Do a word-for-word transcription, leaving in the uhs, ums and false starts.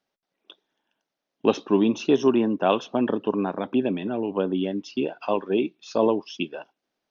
Les províncies orientals van retornar ràpidament a l'obediència al rei selèucida.